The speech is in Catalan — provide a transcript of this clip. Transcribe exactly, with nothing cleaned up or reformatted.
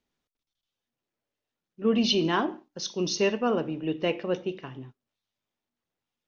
L'original es conserva a la Biblioteca Vaticana.